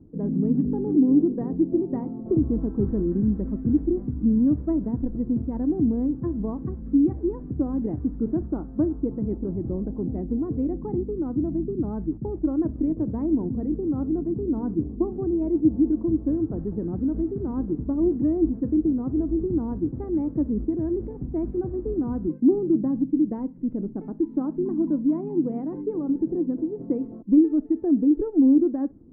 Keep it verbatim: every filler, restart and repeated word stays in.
Das mães está no mundo das utilidades. Tem tanta coisa linda com aquele precinho. Vai dar para presentear a mamãe, a avó, a tia e a sogra. Escuta só. Banqueta retrô redonda com pés em madeira, quarenta e nove reais e noventa e nove centavos. Poltrona preta Diamond, quarenta e nove reais e noventa e nove centavos. Bomboniere de vidro com tampa, dezenove reais e noventa e nove centavos. Baú grande, setenta e nove reais e noventa e nove centavos. Canecas em cerâmica, sete reais e noventa e nove centavos. Mundo das utilidades fica no Sapato Shopping, na rodovia Anhanguera, quilômetro trezentos e seis. Vem você também pro mundo das